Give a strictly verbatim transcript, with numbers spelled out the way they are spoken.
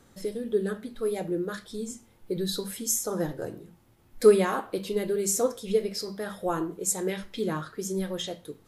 férule de l'impitoyable marquise et de son fils sans vergogne. Toya est une adolescente qui vit avec son père Juan et sa mère Pilar, cuisinière au château.